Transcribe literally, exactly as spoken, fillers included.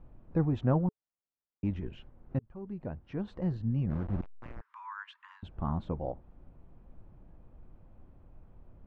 There was no one in the cages, and Toby got just as near to the iron bars as possible.